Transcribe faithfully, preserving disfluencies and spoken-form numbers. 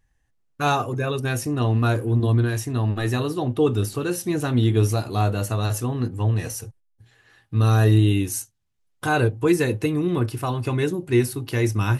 Ah, o delas não é assim não, mas o nome não é assim não, mas elas vão todas, todas as minhas amigas lá, lá da Savassi vão, vão nessa. Mas, cara, pois é, tem uma que falam que é o mesmo preço que a Smart